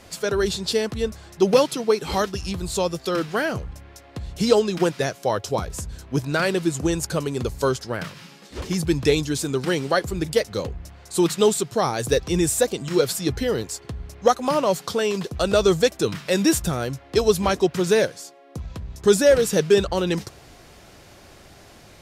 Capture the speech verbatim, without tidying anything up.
Federation champion, the welterweight hardly even saw the third round. He only went that far twice, with nine of his wins coming in the first round. He's been dangerous in the ring right from the get-go, so it's no surprise that in his second U F C appearance, Rakhmonov claimed another victim, and this time it was Michael Prazeres. Prazeres had been on an imp